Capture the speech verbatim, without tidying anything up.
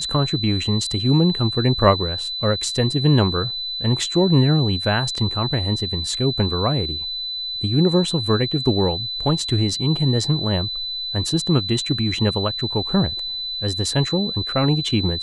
His contributions to human comfort and progress are extensive in number and extraordinarily vast and comprehensive in scope and variety. The universal verdict of the world points to his incandescent lamp and system of distribution of electrical current as the central and crowning achievements